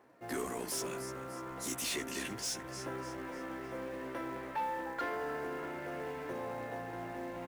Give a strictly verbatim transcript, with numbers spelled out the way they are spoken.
Gör olsa yetişebilir misin?